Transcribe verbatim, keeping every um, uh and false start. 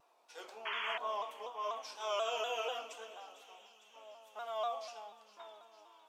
چگونه با تو باشم چه نفسم فراشم